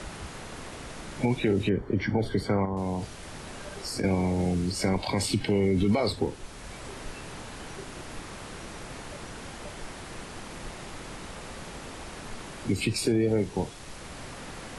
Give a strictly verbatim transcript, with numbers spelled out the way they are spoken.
Ok, ok. Et tu penses que c'est un, c'est un, c'est un principe de base, quoi. De fixer les règles, quoi.